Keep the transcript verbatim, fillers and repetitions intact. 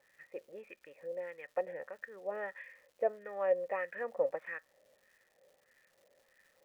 สิบ ยี่สิบ ปีข้างหน้าเนี่ยปัญหาก็คือว่าจำนวนการเพิ่มของประชากร